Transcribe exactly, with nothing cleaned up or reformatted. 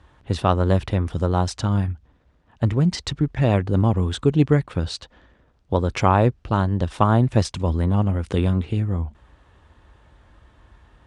His father left him for the last time, and went to prepare the morrow's goodly breakfast, while the tribe planned a fine festival in honour of the young hero.